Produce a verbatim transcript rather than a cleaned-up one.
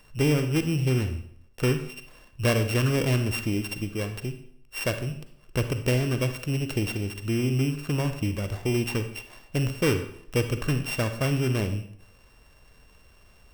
They are written herein, first, that a general amnesty is to be granted, second, that the ban of excommunication is to be removed from off you by the Holy Church, and third, that the prince shall find your name